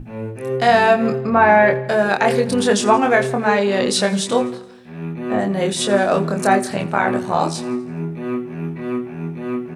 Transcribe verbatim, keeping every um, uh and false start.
Um, maar uh, eigenlijk toen ze zwanger werd van mij uh, is ze gestopt. En heeft ze ook een tijd geen paarden gehad.